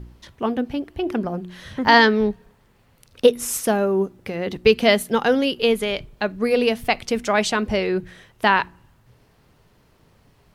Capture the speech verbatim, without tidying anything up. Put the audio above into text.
blonde and pink, pink and blonde. Mm-hmm. Um, it's so good because not only is it a really effective dry shampoo that